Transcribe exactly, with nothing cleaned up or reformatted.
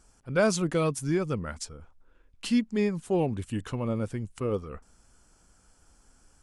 And as regards the other matter, keep me informed if you come on anything further.